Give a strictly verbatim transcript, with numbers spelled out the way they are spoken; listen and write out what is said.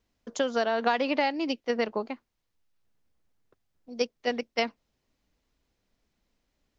सोचो जरा, गाड़ी के टायर नहीं दिखते तेरे को क्या? दिखते दिखते।